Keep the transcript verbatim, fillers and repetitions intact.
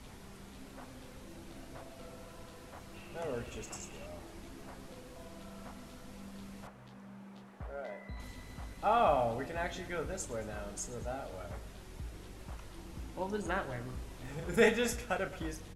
That works just as well. Alright. Oh, we can actually go this way now instead of that way. What was that way? They just cut a piece.